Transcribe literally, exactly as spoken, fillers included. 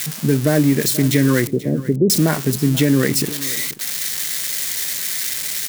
the value that's been generated. Right? So this map has been generated.